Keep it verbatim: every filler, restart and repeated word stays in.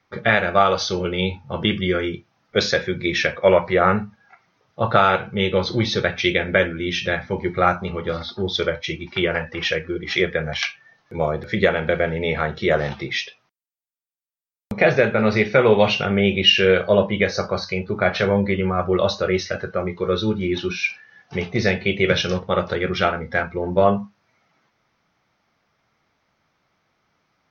erre válaszolni a bibliai összefüggések alapján, akár még az új szövetségen belül is, de fogjuk látni, hogy az ószövetségi kijelentésekből is érdemes majd figyelembe venni néhány kijelentést. A kezdetben azért felolvasnám mégis alapige szakaszként Lukács evangéliumából azt a részletet, amikor az Úr Jézus még tizenkét évesen ott maradt a jeruzsálemi templomban.